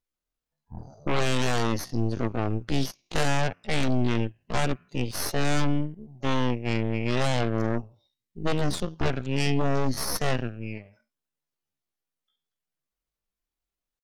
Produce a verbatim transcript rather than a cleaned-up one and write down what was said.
Juega de centrocampista en el Partizan de Belgrado de la Superliga de Serbia.